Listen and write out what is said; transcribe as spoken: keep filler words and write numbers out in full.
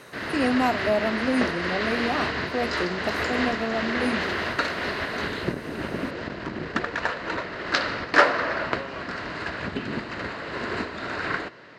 Fi ymarfer am flwyddyn o leia, ac wedyn dechrau meddwl am flwyddyn.